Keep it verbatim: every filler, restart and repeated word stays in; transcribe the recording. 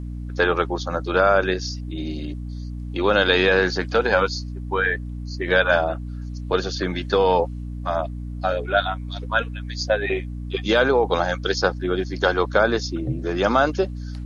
los recursos naturales y, y bueno, la idea del sector es a ver si se puede llegar a, por eso se invitó a, a, hablar, a armar una mesa de, de diálogo con las empresas frigoríficas locales y de Diamante